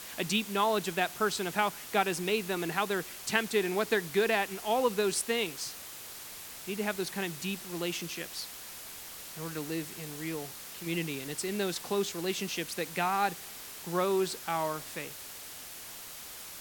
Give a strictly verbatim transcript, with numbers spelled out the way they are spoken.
a deep knowledge of that person, of how God has made them and how they're tempted and what they're good at and all of those things. You need to have those kind of deep relationships in order to live in real community. And it's in those close relationships that God grows our faith.